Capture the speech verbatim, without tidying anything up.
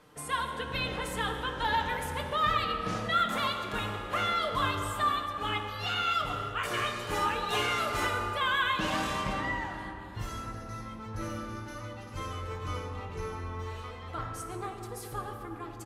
The night was far from bright.